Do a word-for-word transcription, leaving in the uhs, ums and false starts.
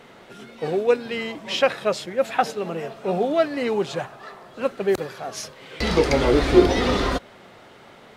وهو اللي يشخص ويفحص المريض وهو اللي يوجه للطبيب الخاص.